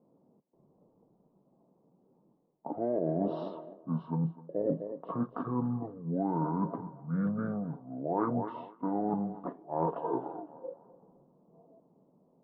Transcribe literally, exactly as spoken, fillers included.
Cause is an Optican word meaning limestone plateau.